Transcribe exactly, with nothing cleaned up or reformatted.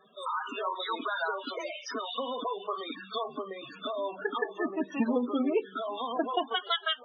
Yo, you better go home for me, home for me, home, home for me, home for me, home, home, home for me.